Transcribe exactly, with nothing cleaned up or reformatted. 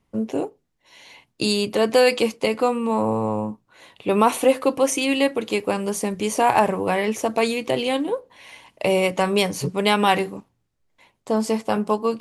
punto. Y trato de que esté como lo más fresco posible porque cuando se empieza a arrugar el zapallo italiano, eh, también se pone amargo. Entonces tampoco